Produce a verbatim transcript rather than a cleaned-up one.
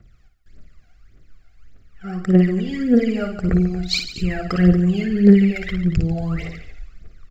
Огроменная грудь и огроменная любовь.